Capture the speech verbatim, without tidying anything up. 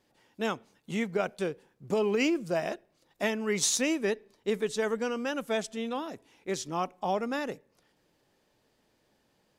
Now, you've got to believe that and receive it if it's ever going to manifest in your life. It's not automatic.